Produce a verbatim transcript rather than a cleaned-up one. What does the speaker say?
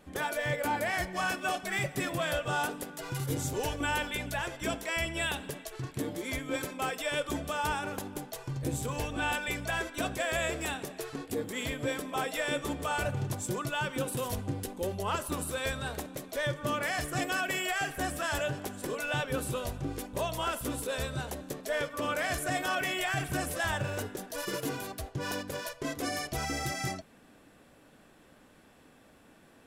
Me alegraré cuando Cristi vuelva. Es una linda antioqueña que vive en Valledupar. Es una linda antioqueña que vive en Valledupar. Sus labios son como azucenas que florecen a orilla del Cesar. Sus labios son como azucenas que florecen a orilla del Cesar.